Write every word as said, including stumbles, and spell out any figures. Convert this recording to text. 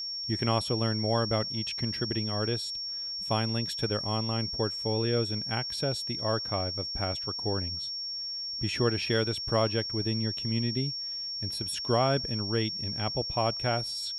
You can also learn more about each contributing artist, find links to their online portfolios, and access the archive of past recordings. Be sure to share this project within your community and subscribe and rate in Apple Podcasts,